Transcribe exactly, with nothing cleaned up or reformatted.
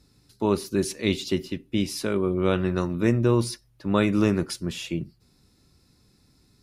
Suppose this H T T P server running on Windows to my Linux machine.